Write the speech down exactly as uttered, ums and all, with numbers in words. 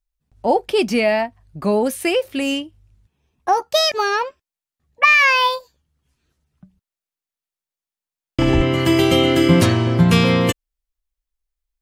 Okay, dear. Go safely. Okay, Mom. Bye.